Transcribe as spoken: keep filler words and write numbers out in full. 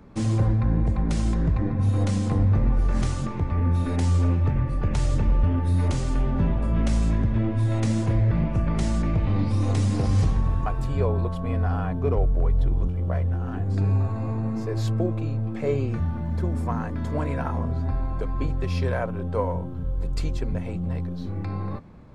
My T O looks me in the eye, good old boy too, looks me right in the eye and says, says Spooky paid Tufine twenty dollars to beat the shit out of the dog to teach him to hate niggas.